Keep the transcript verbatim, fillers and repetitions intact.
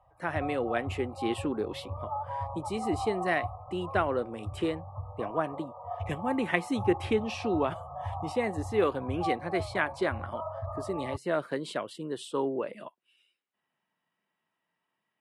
它还没有完全结束流行哈。你即使现在低到了每天两万例，两万例还是一个天数啊。你现在只是有很明显它在下降了哈，可是你还是要很小心的收尾哦。